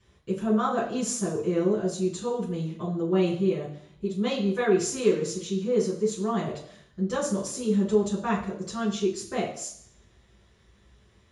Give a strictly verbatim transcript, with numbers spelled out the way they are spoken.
If her mother is so ill, as you told me on the way here, it may be very serious if she hears of this riot, and does not see her daughter back at the time she expects.